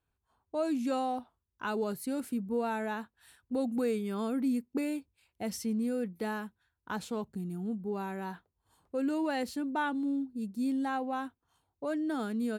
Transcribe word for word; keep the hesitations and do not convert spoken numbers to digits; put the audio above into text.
Ó yọ àwọ̀ tí ó fi bo ara, gbogbo èèyàn rí i pé ẹṣin ni ó da aṣọ kìnnìún bo ara. Olówó ẹṣin bá mú igi ńlá wá, ó nà án ní ọjà.